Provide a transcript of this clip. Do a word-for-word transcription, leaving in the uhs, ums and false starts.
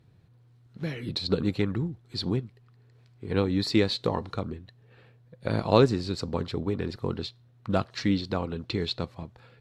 man, there's nothing you can do. It's wind. You know, you see a storm coming. Uh, all it is is just a bunch of wind, and it's going to just knock trees down and tear stuff up.